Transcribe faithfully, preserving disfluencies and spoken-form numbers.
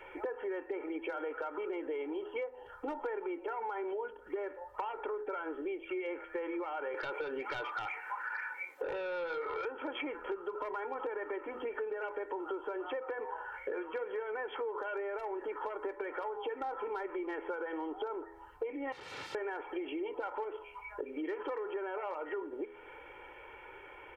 Unitățile tehnice ale cabinei de emisie nu permiteau mai mult de patru transmisii exterioare, ca să zic așa. În sfârșit, după mai multe repetiții, când era pe punctul să începem, George Ionescu, care era un tip foarte precaut, ce n-ar fi mai bine să renunțăm, e bine, ne-a sprijinit, a fost directorul general adjunct